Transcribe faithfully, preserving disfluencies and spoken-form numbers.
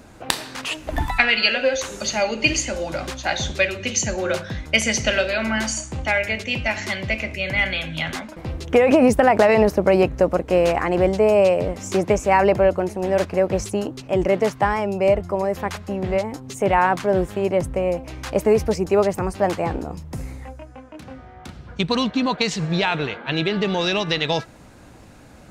A ver, yo lo veo, o sea, útil seguro, o sea, súper útil seguro. Es esto, lo veo más targeted a gente que tiene anemia, ¿no? Creo que aquí está la clave de nuestro proyecto, porque a nivel de si es deseable por el consumidor, creo que sí. El reto está en ver cómo de factible será producir este, este dispositivo que estamos planteando. Y por último, que es viable a nivel de modelo de negocio.